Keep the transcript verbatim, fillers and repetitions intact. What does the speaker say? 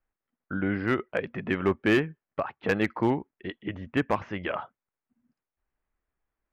Le jeu a été développé par Kaneko et édité par Sega.